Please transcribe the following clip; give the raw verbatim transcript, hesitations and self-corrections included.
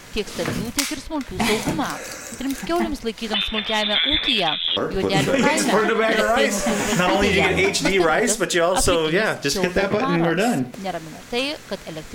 tiek stambių, tiek ir smulkių saugumą. Trims kiaulėms laikytams smulkiajame ūkyje, Juodelių kaime, Elektrėnų savivaldybėje. Neramina tai, kad